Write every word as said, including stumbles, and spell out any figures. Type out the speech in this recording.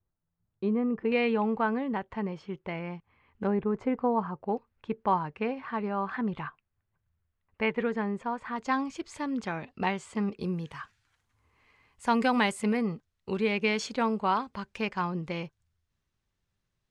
이는 그의 영광을 나타내실 때에 너희로 즐거워하고 기뻐하게 하려 함이라. 베드로전서 사 장 십삼 절 말씀입니다. 성경 말씀은 우리에게 시련과 박해 가운데